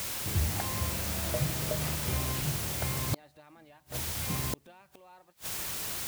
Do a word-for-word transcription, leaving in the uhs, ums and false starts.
Ya sudah aman ya. Udah keluar